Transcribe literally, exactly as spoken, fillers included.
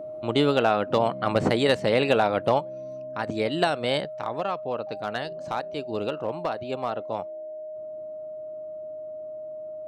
முடிவுகளாகட்டும், நம்ம செய்கிற செயல்களாகட்டும், அது எல்லாமே தவறாக போகிறதுக்கான சாத்தியக்கூறுகள் ரொம்ப அதிகமாக இருக்கும்.